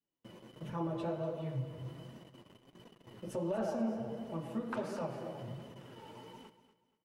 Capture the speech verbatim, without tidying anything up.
of how much I love you. It's a lesson on fruitful suffering.